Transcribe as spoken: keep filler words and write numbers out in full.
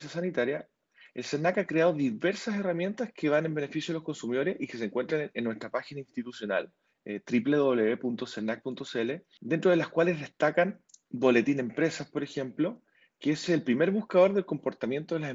sanitaria, el SERNAC ha creado diversas herramientas que van en beneficio de los consumidores y que se encuentran en nuestra página institucional, eh, doble u doble u doble u punto cernac punto c l, dentro de las cuales destacan Boletín Empresas, por ejemplo, que es el primer buscador del comportamiento de las